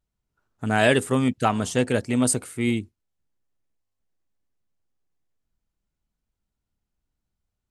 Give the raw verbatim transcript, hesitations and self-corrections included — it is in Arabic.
انا عارف رامي بتاع مشاكل، هتلاقيه مسك فيه.